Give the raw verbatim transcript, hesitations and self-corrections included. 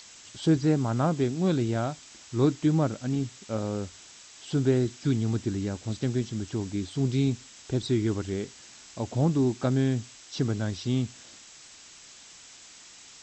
Suze Manabe Ngulia, Lord Tumor, Ani Sube Junimutilia, Constant Chimichogi, Sundi, Pepsi Yovare, a Kondo Kamu Chimbanashi.